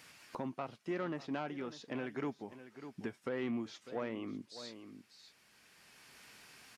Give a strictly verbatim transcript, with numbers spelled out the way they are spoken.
Compartieron escenarios en el grupo The Famous Flames.